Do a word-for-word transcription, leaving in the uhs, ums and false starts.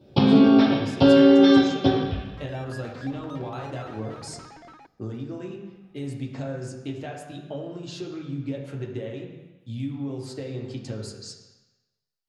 And I was like, you know why that works legally? Is because if that's the only sugar you get for the day, you will stay in ketosis.